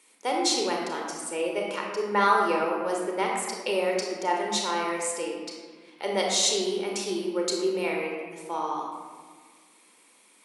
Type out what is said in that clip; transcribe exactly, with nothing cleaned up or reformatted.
Then she went on to say that Captain Malyoe was the next heir to the Devonshire estate, and that she and he were to be married in the fall.